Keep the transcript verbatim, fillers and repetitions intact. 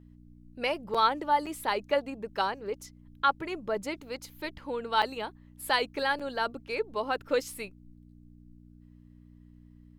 ਮੈਂ ਗੁਆਂਢ ਵਾਲੀ ਸਾਈਕਲ ਦੀ ਦੁਕਾਨ ਵਿੱਚ ਆਪਣੇ ਬਜਟ ਵਿੱਚ ਫਿੱਟ ਹੋਣ ਵਾਲੀਆਂ ਸਾਈਕਲਾਂ ਨੂੰ ਲੱਭ ਕੇ ਬਹੁਤ ਖੁਸ਼ ਸੀ।